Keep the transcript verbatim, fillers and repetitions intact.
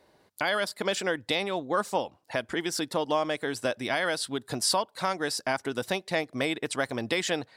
I R S Commissioner Daniel Werfel had previously told lawmakers that the I R S would consult Congress after the think tank made its recommendation